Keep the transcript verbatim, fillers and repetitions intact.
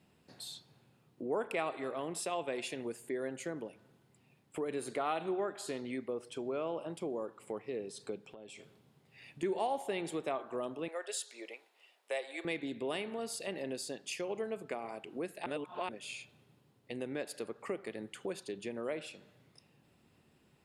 Work out your own salvation with fear and trembling, for it is God who works in you both to will and to work for his good pleasure. Do all things without grumbling or disputing, that you may be blameless and innocent children of God without blemish in the midst of a crooked and twisted generation,